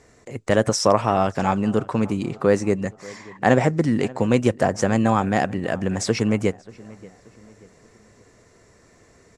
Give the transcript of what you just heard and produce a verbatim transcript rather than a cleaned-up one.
التلاتة الصراحة كانوا عاملين دور كوميدي كويس جدا. انا بحب ال- الكوميديا بتاعت زمان نوعا ما، قبل قبل ما السوشيال ميديا